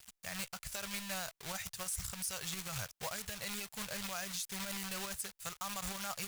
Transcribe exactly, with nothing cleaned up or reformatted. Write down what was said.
يعني أكثر من واحد فاصلة خمسة جيجا هرتز. وأيضا أن يكون المعالج ثماني النواة، فالأمر هنا